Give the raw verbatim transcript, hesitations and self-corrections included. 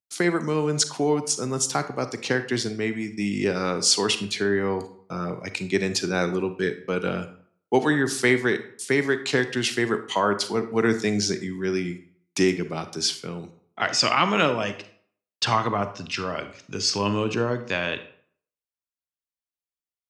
favorite moments, quotes, and let's talk about the characters and maybe the uh, source material. Uh, I can get into that a little bit, but uh, what were your favorite favorite characters, favorite parts? What what are things that you really dig about this film? All right, so I'm gonna like talk about the drug, the slow-mo drug that